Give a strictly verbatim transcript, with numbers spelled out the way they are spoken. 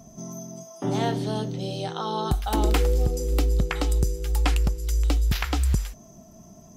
Never be all.